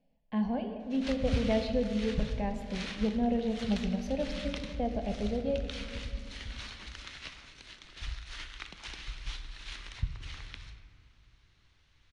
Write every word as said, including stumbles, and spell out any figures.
Ahoj, vítejte u dalšího dílu podcastu Jednorožec mezi nosorožci. V této epizodě